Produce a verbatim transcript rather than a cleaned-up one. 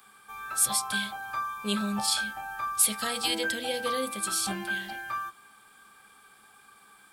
そして日本中、世界中で取り上げられた地震である。